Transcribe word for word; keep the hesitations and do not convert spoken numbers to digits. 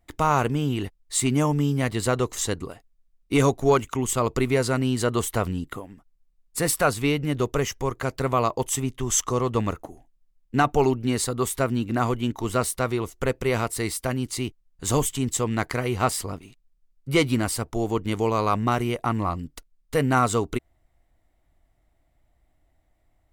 K pár míľ si neomíňať zadok v sedle. Jeho kôň klusal priviazaný za dostavníkom. Cesta z Viedne do Prešporka trvala od svitu skoro do mrku. Napoludnie sa dostavník na hodinku zastavil v prepriahacej stanici s hostincom na kraji Haslavy. Dedina sa pôvodne volala Marie Anland. Ten názov pri...